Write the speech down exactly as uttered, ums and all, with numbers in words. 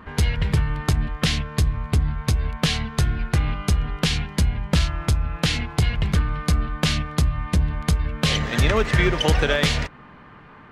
And you know what's beautiful today?